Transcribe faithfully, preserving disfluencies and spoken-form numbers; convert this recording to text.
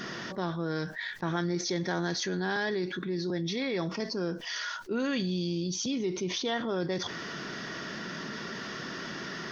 par, euh, par Amnesty International et toutes les O N G. Et en fait, euh, eux, ils, ici, ils étaient fiers d'être